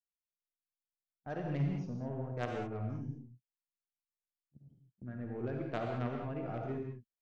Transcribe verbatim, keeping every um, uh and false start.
अरे नहीं, सुनो मैं क्या बोल रहा हूँ। मैंने बोला कि टाबू नाबू तुम्हारी आखिरी